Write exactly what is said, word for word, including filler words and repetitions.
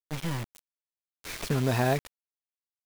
the hack. On the hack.